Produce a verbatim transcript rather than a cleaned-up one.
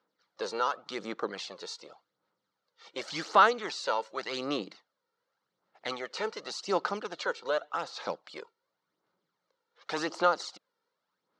does not give you permission to steal. If you find yourself with a need and you're tempted to steal, come to the church. Let us help you. Because it's not stealing.